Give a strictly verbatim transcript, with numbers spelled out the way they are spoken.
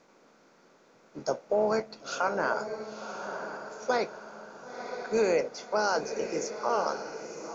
The poet Hannah Flagg Gould was his aunt.